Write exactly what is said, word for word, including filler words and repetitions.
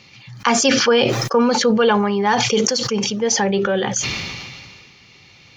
Así fue como supo la humanidad ciertos principios agrícolas.